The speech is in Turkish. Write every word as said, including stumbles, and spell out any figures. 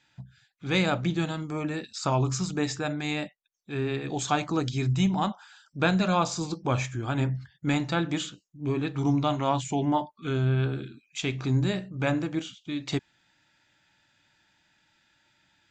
Veya bir dönem böyle sağlıksız beslenmeye, e, o cycle'a girdiğim an bende rahatsızlık başlıyor. Hani mental bir böyle durumdan rahatsız olma e, şeklinde bende bir e, tepki.